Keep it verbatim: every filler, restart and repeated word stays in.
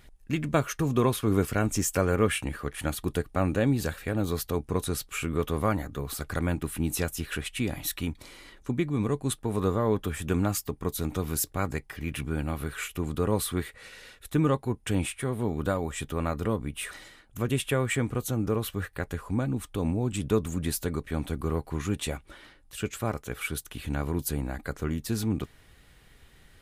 Liczba chrztów dorosłych we Francji stale rośnie, choć na skutek pandemii zachwiany został proces przygotowania do sakramentów inicjacji chrześcijańskiej. W ubiegłym roku spowodowało to siedemnastoprocentowy spadek liczby nowych chrztów dorosłych. W tym roku częściowo udało się to nadrobić. dwadzieścia osiem procent dorosłych katechumenów to młodzi do dwudziestego piątego roku życia. Trzy czwarte wszystkich nawróceń na katolicyzm do